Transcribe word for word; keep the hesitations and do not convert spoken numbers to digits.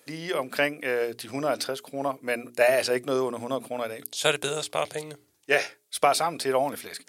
lige omkring øh, de et hundrede og halvtreds kroner, men der er altså ikke noget under hundrede kroner i dag. Så er det bedre at spare pengene? Ja, spare sammen til et ordentligt flæsk.